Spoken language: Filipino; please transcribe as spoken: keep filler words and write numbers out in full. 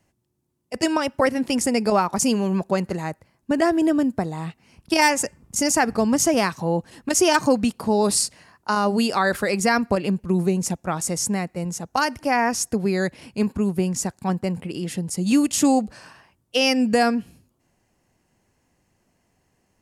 ito yung mga important things na nagawa ko kasi mo makwento lahat. Madami naman pala. Kaya sinasabi ko, masaya ako. Masaya ako because uh, we are, for example, improving sa process natin sa podcast. We're improving sa content creation sa YouTube. And um,